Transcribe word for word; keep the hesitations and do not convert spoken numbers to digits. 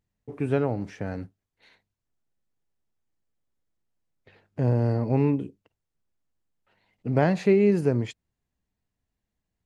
Çok güzel olmuş yani. Ee, onun ben şeyi izlemiştim.